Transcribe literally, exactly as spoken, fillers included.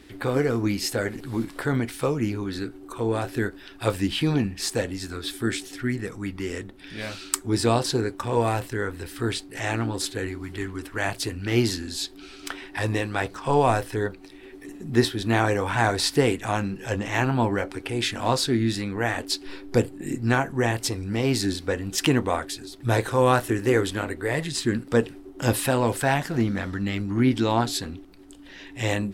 Dakota, we started with Kermit Foti, who was a co-author of the human studies, those first three that we did, yeah. was also the co-author of the first animal study we did with rats in mazes. And then my co-author, this was now at Ohio State, on an animal replication, also using rats, but not rats in mazes, but in Skinner boxes. My co-author there was not a graduate student, but a fellow faculty member named Reed Lawson. And